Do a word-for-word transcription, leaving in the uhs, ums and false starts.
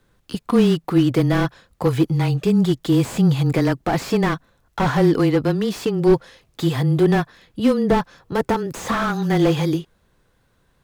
ꯏꯀꯨꯏ ꯀꯨꯏꯗꯅ ꯀꯣꯕꯤꯗ ꯅꯥꯏꯟꯇꯤꯟꯒꯤ ꯀꯦꯁꯁꯤꯡ ꯍꯦꯟꯒꯠꯂꯛꯄ ꯑꯁꯤꯅ ꯑꯍꯜ ꯑꯣꯏꯔꯕ ꯃꯤꯁꯤꯡꯕꯨ ꯀꯤꯍꯟꯗꯨꯅ ꯌꯨꯝꯗ ꯃꯇꯝ ꯁꯥꯡꯅ ꯂꯩꯍꯜꯂꯤ꯫